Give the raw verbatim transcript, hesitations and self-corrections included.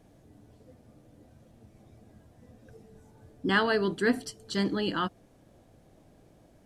Now I will drift gently off.